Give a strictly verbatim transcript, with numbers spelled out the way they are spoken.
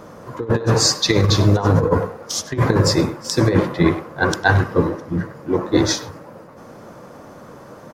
Torrents change in number, frequency, severity, and album location.